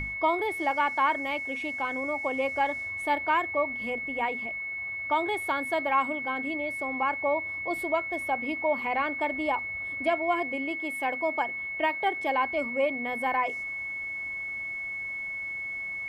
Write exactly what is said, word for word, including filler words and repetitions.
कांग्रेस लगातार नए कृषि कानूनों को लेकर सरकार को घेरती आई है। कांग्रेस सांसद राहुल गांधी ने सोमवार को उस वक्त सभी को हैरान कर दिया जब वह दिल्ली की सड़कों पर ट्रैक्टर चलाते हुए नजर आए।